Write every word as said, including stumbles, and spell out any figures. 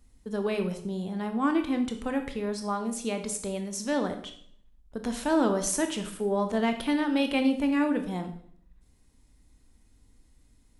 the way with me, and I wanted him to put up here as long as he had to stay in this village. But the fellow is such a fool that I cannot make anything out of him."